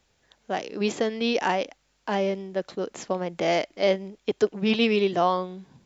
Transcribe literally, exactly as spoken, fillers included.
like recently I ironed the clothes for my dad and it took really really long